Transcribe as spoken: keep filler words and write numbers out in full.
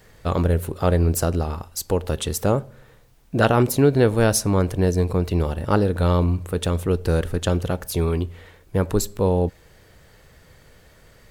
am, refu- am renunțat la sportul acesta, dar am ținut nevoia să mă antrenez în continuare. Alergam, făceam flotări, făceam tracțiuni, mi-am pus pe o